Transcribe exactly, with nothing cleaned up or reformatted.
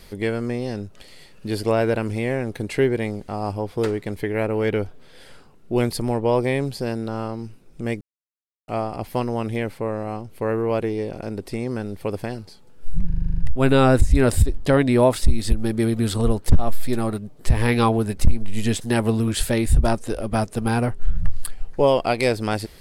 for giving me, and just glad that I'm here and contributing. Uh, hopefully we can figure out a way to win some more ball games and um, make uh, a fun one here for uh, for everybody and the team and for the fans. When uh, you know th- during the off season, maybe maybe it was a little tough, you know, to to hang on with the team. Did you just never lose faith about the about the matter? Well, I guess my